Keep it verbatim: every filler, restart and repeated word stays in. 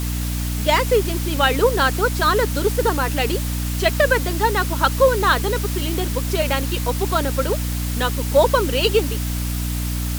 Gas agency వాళ్ళు నాతో చాలా దురుసుగా మాట్లాడి, చట్టబద్ధంగా నాకు హక్కు ఉన్న అదనపు సిలిండర్ బుక్ చేయడానికి ఒప్పుకోనప్పుడు నాకు కోపం రేగింది.